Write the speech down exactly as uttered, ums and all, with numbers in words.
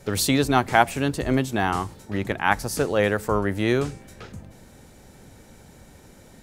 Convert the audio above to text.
The receipt is now captured into ImageNow, where you can access it later for a review